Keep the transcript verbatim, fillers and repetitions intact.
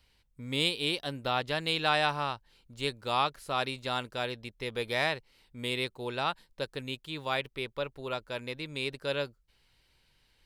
में एह् अंदाजा नेईं लाया हा जे गाह्क सारी जानकारी दित्ते बगैर मेरे कोला तकनीकी व्हाइट पेपर पूरा करने दी मेद करग।